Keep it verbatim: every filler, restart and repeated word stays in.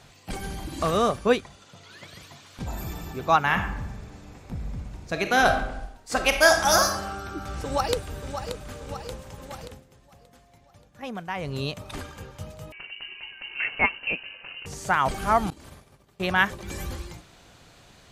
เออเฮ้ยเดี๋ยวก่อนนะสเก็ตเตอร์สเก็ตเตอร์เออสวยสวยสวยสวยให้มันได้อย่างนี้สาวถ้ำโอเคไหม